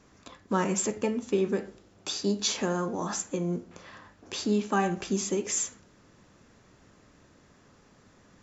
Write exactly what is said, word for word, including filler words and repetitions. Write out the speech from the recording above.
My second favourite teacher was in P five and P six